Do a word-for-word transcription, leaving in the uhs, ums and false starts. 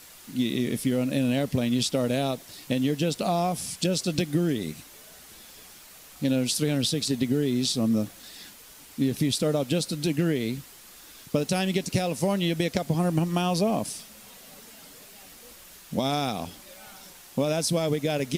if you're in an airplane, you start out and you're just off just a degree. You know, there's three hundred sixty degrees on the, if you start off just a degree, by the time you get to California, you'll be a couple hundred miles off. Wow. Well, that's why we got to get